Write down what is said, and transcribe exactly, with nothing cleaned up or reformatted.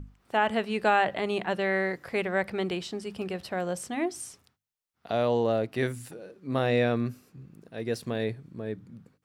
Thad, have you got any other creative recommendations you can give to our listeners? I'll uh, give my, um, I guess my my